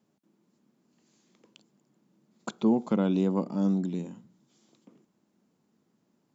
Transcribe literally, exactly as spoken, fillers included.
кто королева англии